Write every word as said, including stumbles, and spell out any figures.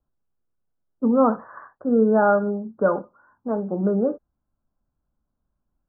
Đúng rồi. Thì, ờ, kiểu, ngành của mình ấy